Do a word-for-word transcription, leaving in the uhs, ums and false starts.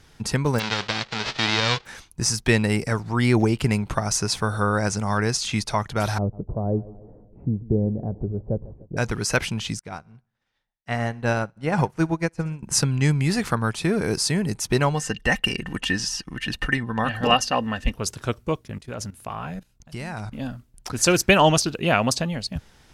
Timbaland are back in the studio. This has been a, a reawakening process for her as an artist. She's talked about how surprised she's been at the reception at the reception she's gotten. And uh, yeah, hopefully we'll get some, some new music from her too soon. It's been almost a decade, which is which is pretty remarkable. Yeah, her last album, I think, was The Cookbook in two thousand five. Yeah, yeah. So it's been almost a, yeah, almost ten years. Yeah.